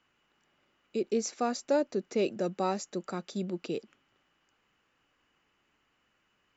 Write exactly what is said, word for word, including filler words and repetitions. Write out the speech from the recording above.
it is faster to take the bus to Kaki Bukit